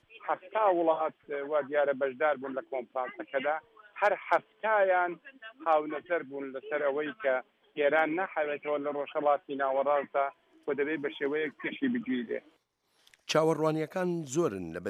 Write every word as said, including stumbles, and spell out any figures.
هەفتا وڵات وا دیارە بەشدار بوون لە کۆنفرانسەکەدا هەر هەفتایان هاونەسەر بوون لەسەر ئەوەی کە ئێران نەحەوێتەوە لە ڕۆژهەڵاتی ناوەڕاستە و دەبێت بە شێوەیەک پێشی بگیرێ. چاوەڕوانیەکان زۆرن لە